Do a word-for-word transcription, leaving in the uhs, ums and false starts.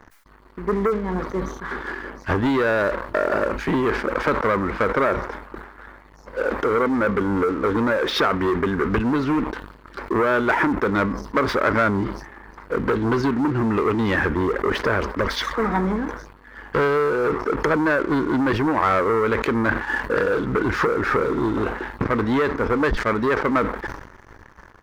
بالدنيا ما تنسى. هدية في فترة من الفترات تغرمنا بالغناء الشعبي بالمزود، ولحنت أنا برشا أغاني بالمزود، منهم الأغنية هذه واشتهرت برشا. شكون غنيها؟ أه تغنى المجموعة، ولكن الفرديات ما فماش فردية، فما